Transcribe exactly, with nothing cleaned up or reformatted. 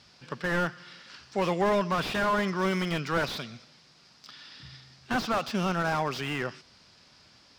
Prepare for the world by showering, grooming, and dressing. That's about two hundred hours a year.